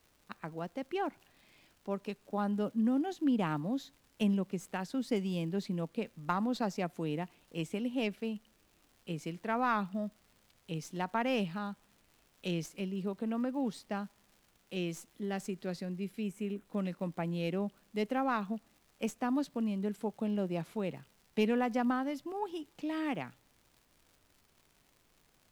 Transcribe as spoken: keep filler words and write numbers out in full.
agua tepior. Porque cuando no nos miramos en lo que está sucediendo, sino que vamos hacia afuera, es el jefe, es el trabajo, es la pareja, es el hijo que no me gusta, es la situación difícil con el compañero de trabajo, estamos poniendo el foco en lo de afuera. Pero la llamada es muy clara.